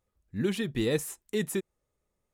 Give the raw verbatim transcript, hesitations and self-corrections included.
le G P S, et cetera.